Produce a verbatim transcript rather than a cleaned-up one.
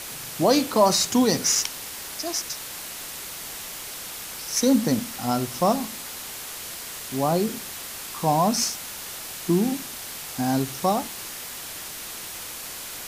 y cos two x, just same thing, alpha y cos two alpha